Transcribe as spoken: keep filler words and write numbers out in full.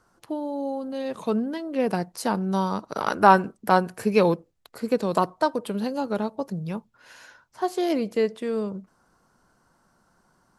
폰을 걷는 게 낫지 않나. 아, 난, 난 그게, 어, 그게 더 낫다고 좀 생각을 하거든요. 사실 이제 좀